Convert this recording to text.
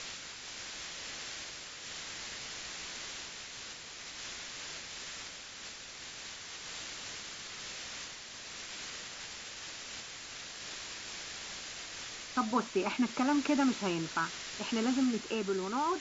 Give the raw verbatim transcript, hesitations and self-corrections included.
طب بصي، احنا الكلام كده مش هينفع، احنا لازم نتقابل ونقعد